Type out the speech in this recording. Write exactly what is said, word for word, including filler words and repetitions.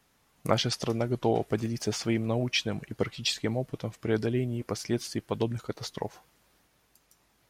Наша страна готова поделиться своим научным и практическим опытом в преодолении последствий подобных катастроф.